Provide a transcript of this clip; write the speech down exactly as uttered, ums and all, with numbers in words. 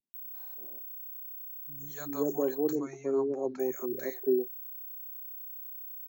Я доволен твоей работой, а ты?